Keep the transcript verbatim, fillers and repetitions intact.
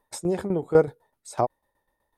Насных нь үнэхээр сав